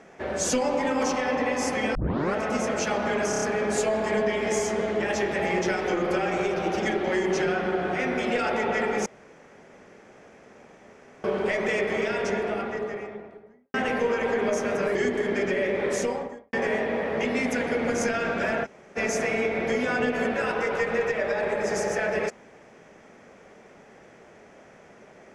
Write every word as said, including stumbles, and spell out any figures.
Son güne hoş geldiniz. Dünya Atletizm Şampiyonası'nın son günündeyiz. Gerçekten heyecan durumda. İlk iki gün boyunca hem milli atletlerimiz hem de dünya çapında atletlerin dünya rekorları kırmasına tabii büyük günde de son günde de milli takımımıza verdiğiniz desteği dünyanın ünlü atletlerine de vermenizi sizlerden